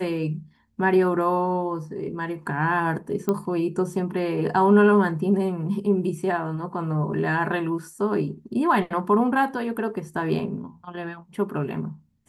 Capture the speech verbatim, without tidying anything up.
de Mario Bros, eh, Mario Kart, esos jueguitos siempre a uno lo mantienen enviciado, ¿no? Cuando le agarra el gusto y, y bueno, por un rato yo creo que está bien, ¿no? No le veo mucho problema.